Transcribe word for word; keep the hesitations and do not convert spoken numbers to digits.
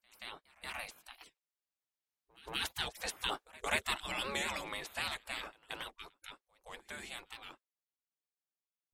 järjestää. Vastauksesta yritän olla mieluummin selkeä ja napakka kuin tyhjentävä.